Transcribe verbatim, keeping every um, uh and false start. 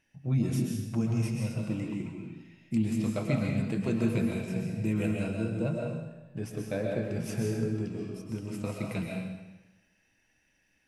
Uy, es buenísima esa película. Y les toca finalmente pues defenderse, de verdad, verdad, les toca defenderse de, de los, de los traficantes.